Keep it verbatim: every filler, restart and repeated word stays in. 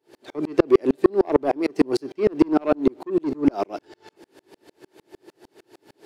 حدد بألف وأربعمائة وستين دينارا لكل دولار.